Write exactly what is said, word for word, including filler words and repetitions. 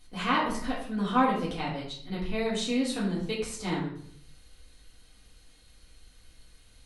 The hat was cut from the heart of the cabbage, and a pair of shoes from the thick stem.